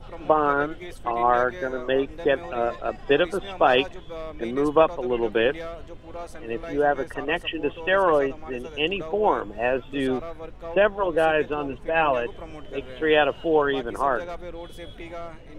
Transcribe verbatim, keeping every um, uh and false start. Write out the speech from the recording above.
bonds are going to make get a, a bit of a spike and move up a little bit. And if you have a connection to steroids in any form, as do several guys on this ballot, makes three out of four even harder.